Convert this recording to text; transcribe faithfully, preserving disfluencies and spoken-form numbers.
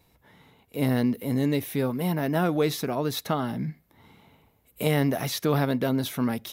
And and then they feel, man, I know I wasted all this time, and I still haven't done this for my